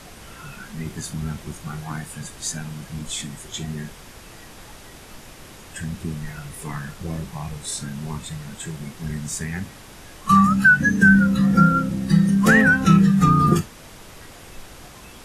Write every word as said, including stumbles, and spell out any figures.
I made this one up with my wife as we sat on the beach in Virginia, drinking out of our water bottles and watching our children play in the sand.